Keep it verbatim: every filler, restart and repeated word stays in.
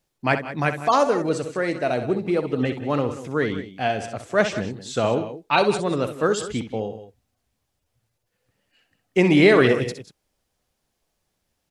My, my father was afraid that I wouldn't be able to make one oh three as a freshman, so I was one of the first people in the area. It's